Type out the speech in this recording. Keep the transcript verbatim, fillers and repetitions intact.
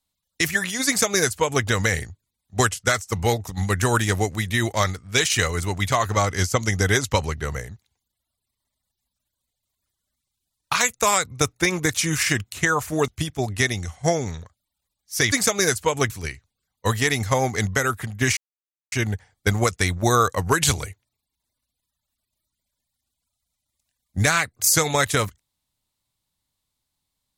if you're using something that's public domain, which that's the bulk majority of what we do on this show, is what we talk about is something that is public domain. I thought the thing that you should care for people getting home safe, something that's publicly or getting home in better condition than what they were originally. Not so much of